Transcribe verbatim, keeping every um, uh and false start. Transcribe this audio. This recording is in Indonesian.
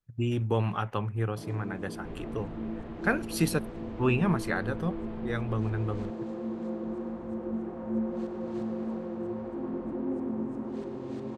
Di bom atom Hiroshima Nagasaki tuh kan sisa puingnya masih ada tuh yang bangunan-bangunan.